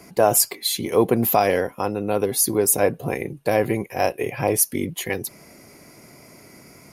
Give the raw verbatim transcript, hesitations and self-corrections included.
dusk, she opened fire on another suicide plane diving at a high-speed transport.